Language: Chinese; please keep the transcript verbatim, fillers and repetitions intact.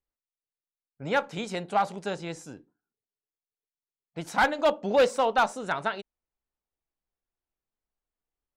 你要提前抓出这些事，你才能够不会受到市场上一